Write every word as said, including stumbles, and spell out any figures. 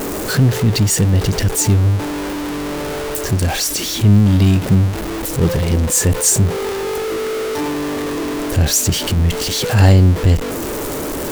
für diese Meditation. Du darfst dich hinlegen oder hinsetzen, du darfst dich gemütlich einbetten